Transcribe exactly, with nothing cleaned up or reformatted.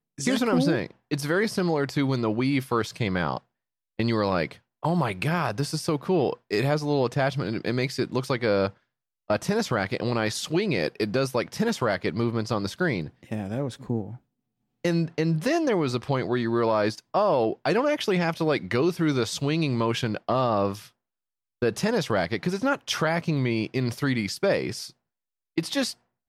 Is Here's what cool? I'm saying. It's very similar to when the Wii first came out and you were like, oh my God, this is so cool. It has a little attachment and it makes it looks like a, a tennis racket. And when I swing it, it does like tennis racket movements on the screen. Yeah, that was cool. And and then there was a point where you realized, oh, I don't actually have to like go through the swinging motion of the tennis racket because it's not tracking me in three D space. It's just